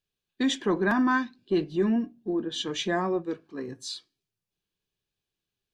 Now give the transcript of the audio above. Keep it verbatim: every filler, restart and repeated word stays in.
Us programma giet jûn oer de sosjale wurkpleats.